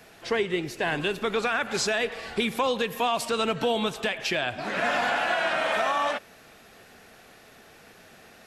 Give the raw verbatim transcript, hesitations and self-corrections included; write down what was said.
trading standards, because I have to say he folded faster than a Bournemouth deck chair.